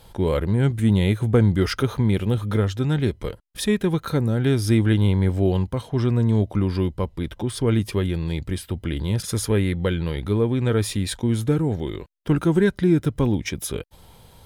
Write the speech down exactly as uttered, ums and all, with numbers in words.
армию, обвиняя их в бомбежках мирных граждан Алеппо. Вся эта вакханалия с заявлениями в ООН похожа на неуклюжую попытку свалить военные преступления со своей больной головы на российскую здоровую. Только вряд ли это получится.